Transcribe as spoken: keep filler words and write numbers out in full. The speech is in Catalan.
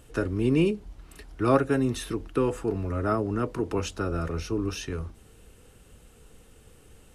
termini, l'òrgan instructor formularà una proposta de resolució.